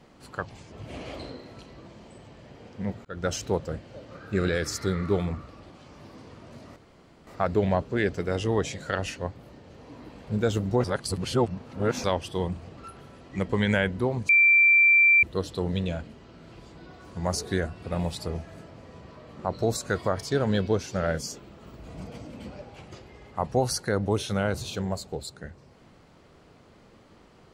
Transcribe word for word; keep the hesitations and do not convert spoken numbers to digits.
В как... Ну, когда что-то является твоим домом. А дом АП это даже очень хорошо. И даже Борис сказал, что он напоминает дом, то, что у меня в Москве, потому что аповская квартира мне больше нравится. Аповская больше нравится, чем московская.